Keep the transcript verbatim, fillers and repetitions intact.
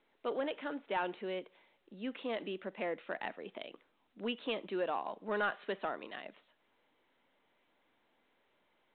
But when it comes down to it, you can't be prepared for everything. We can't do it all. We're not Swiss Army knives.